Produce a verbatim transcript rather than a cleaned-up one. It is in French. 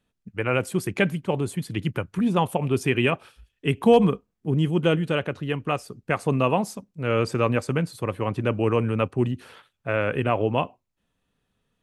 Ben, la Lazio, c'est quatre victoires de suite. C'est l'équipe la plus en forme de Serie A. Et comme au niveau de la lutte à la quatrième place, personne n'avance euh, ces dernières semaines, ce sont la Fiorentina, Bologne, le Napoli euh, et la Roma.